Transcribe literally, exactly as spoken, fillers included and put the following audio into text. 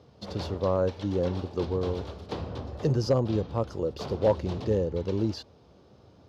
to survive the end of the world. In the zombie apocalypse, the Walking Dead are the least